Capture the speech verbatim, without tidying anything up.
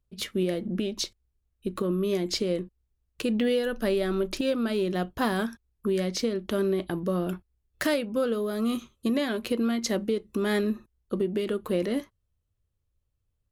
wiye abic i kom mia acel, ki dwiro pa yamo tye mail apar wiye acel tonne aboro. Ka ibolo wangi ineno kit ma cabit man obibedo kwede.